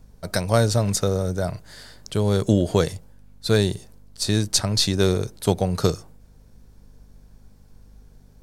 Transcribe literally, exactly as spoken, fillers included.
赶快上车，这样就会误会。所以其实长期的做功课。